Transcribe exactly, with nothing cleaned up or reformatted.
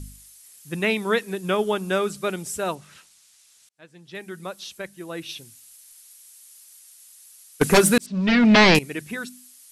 The name written that no one knows but himself has engendered much speculation. Because this new name, it appears